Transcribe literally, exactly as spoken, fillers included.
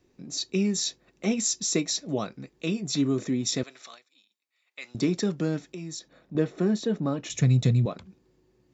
is S six one eight zero three seven five E and date of birth is the first of March twenty twenty-one.